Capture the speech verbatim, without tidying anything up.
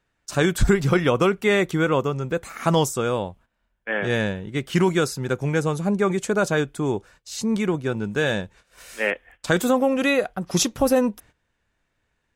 자유투를 열여덟 개 기회를 얻었는데 다 넣었어요. 네. 예, 이게 기록이었습니다. 국내 선수 한 경기 최다 자유투 신기록이었는데 네. 자유투 성공률이 한 구십 퍼센트